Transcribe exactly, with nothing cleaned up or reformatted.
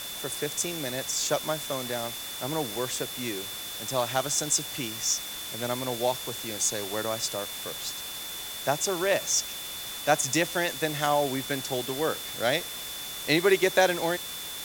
for fifteen minutes, shut my phone down. I'm going to worship you until I have a sense of peace. And then I'm going to walk with you and say, where do I start first? That's a risk. That's different than how we've been told to work, right? Anybody get that in Orange?